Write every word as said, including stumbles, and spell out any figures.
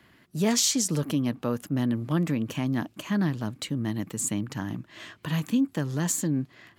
Yes, she's looking at both men and wondering, can I, can I love two men at the same time? But I think the lesson